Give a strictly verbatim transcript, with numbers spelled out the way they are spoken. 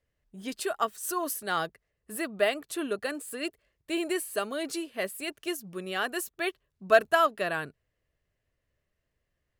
یہ چھ افسوسناک ز بنٛک چھ لوٗکن سۭتۍ تہنٛدس سمٲجی حیثیت کس بنیادس پیٹھ برتاؤ کران۔